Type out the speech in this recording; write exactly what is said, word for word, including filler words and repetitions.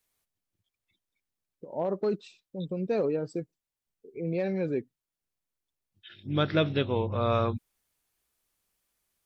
तो और कुछ तुम सुनते हो या सिर्फ इंडियन म्यूजिक? मतलब देखो,